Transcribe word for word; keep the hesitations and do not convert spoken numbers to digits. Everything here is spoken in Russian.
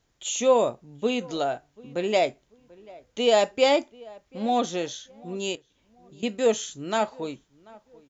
че быдло блядь, ты опять можешь мне ебешь нахуй